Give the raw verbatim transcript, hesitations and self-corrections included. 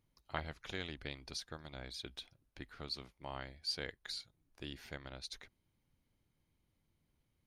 I have clearly been discriminated because of my sex, the feminist